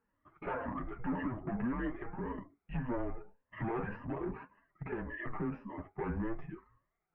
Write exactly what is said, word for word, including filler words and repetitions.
and during the Bulgarian Emperor Ivan Vladisław became Empress of Byzantium.